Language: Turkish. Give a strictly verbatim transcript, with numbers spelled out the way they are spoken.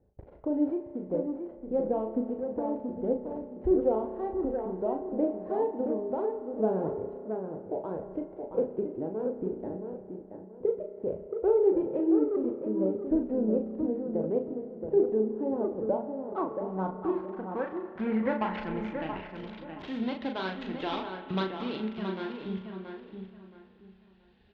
Psikolojik şiddet ya da fiziksel şiddet çocuğa her koşulda ve her durumda zarar verir. O artık esirgemez bizden. Dedik ki böyle bir evin içerisinde çocuğun yetişmesi demek çocuğun hayatı da aslında bir sıfır geride başlaması demek. Siz ne kadar çocuğa maddi imkanlar